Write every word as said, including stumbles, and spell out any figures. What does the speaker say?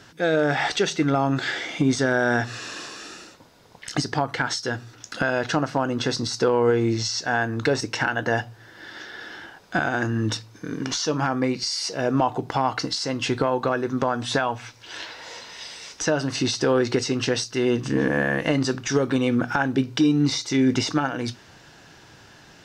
Uh, Justin Long, he's a, he's a podcaster, uh, trying to find interesting stories, and goes to Canada and somehow meets uh, Michael Parks, an eccentric old guy living by himself. Tells him a few stories, gets interested, uh, ends up drugging him, and begins to dismantle his